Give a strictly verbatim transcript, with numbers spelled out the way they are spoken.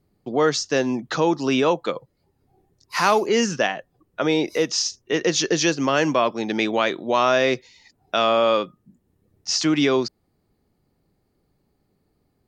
worse than Code Lyoko. How is that? I mean, it's it's it's just mind-boggling to me why why uh, studios